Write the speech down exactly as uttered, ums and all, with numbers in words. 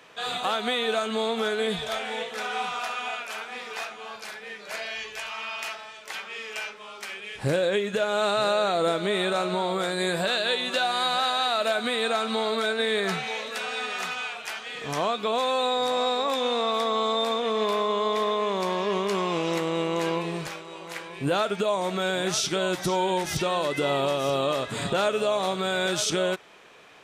أمير المؤمنين هيدار أمير المؤمنين هيدار أمير المؤمنين در دام عشق تو افتاده در دام عشق